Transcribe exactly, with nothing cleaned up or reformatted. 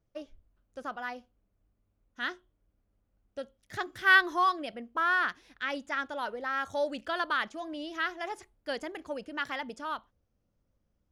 ตรวจสอบอะไรฮะตัวข้างๆห้องเนี่ยเป็นป้าไอจามตลอดเวลาโควิดก็ระบาดช่วงนี้ฮะแล้วถ้าเกิดฉันเป็นโควิดขึ้นมาใครรับผิดชอบ